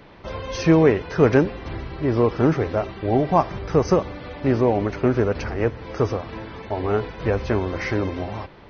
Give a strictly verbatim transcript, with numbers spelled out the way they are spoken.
区位特征，立足衡水的文化特色，立足我们衡水的产业特色，我们也进入了深入的谋划。